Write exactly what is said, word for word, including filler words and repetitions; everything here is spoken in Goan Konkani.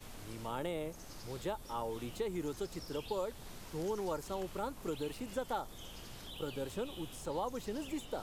निमाणें म्हज्या आवडीच्या हिरोचो चित्रपट दोन वर्सां उपरांत प्रदर्शीत जाता. प्रदर्शन उत्सवाभशेनच दिसता.